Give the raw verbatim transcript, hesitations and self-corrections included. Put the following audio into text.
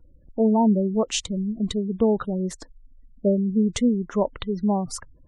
Orlando watched him until the door closed. Then he too dropped his mask,